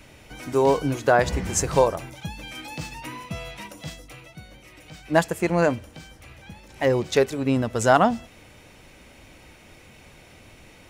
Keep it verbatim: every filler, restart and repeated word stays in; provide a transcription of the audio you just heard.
до нуждаещите се хора. Нашата фирма е от четири години на пазара.